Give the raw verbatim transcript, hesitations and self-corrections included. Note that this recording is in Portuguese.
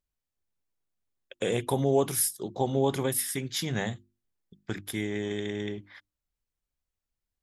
é como o outro, como o outro vai se sentir, né? Porque